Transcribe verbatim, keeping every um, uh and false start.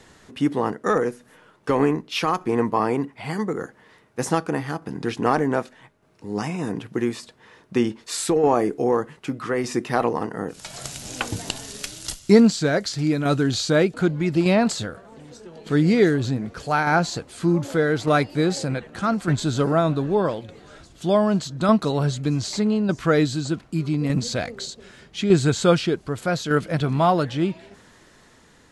People on Earth going shopping and buying hamburger. That's not going to happen. There's not enough land to produce the soy or to graze the cattle on Earth. Insects, he and others say, could be the answer. For years in class, at food fairs like this, and at conferences around the world, Florence Dunkel has been singing the praises of eating insects. She is Associate Professor of Entomology.